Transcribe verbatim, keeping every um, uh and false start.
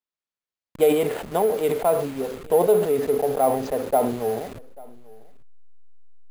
E aí ele, não, ele fazia, toda vez que ele comprava um certificado novo,